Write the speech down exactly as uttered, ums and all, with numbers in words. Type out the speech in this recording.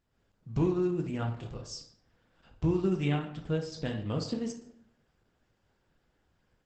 Bulu the octopus. Bulu the octopus spent most of his